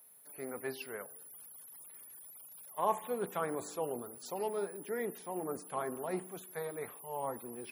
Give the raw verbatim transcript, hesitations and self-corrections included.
king of Israel. After the time of Solomon, Solomon, during Solomon's time, life was fairly hard in Israel.